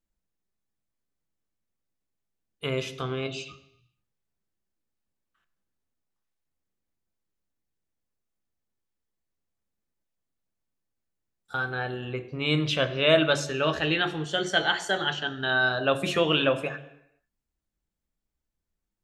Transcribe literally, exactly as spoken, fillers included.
قشطة ماشي. انا الاتنين شغال، بس اللي هو خلينا في مسلسل احسن عشان آه، لو في شغل، لو في حاجة.